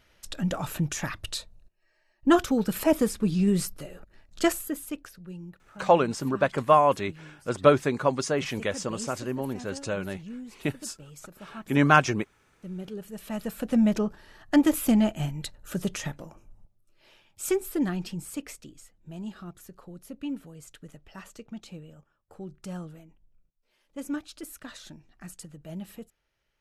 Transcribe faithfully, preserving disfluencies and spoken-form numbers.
and often trapped. Not all the feathers were used, though. Just the six-wing... Collins and Rebecca Vardy as both in conversation guests on a Saturday morning, says Tony. Yes. Can you imagine me? The middle of the feather for the middle and the thinner end for the treble. Since the nineteen sixties, many harpsichords have been voiced with a plastic material called Delrin. There's much discussion as to the benefits